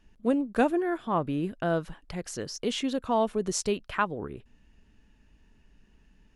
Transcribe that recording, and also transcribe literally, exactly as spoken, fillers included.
when Governor Hobby of Texas issues a call for the state cavalry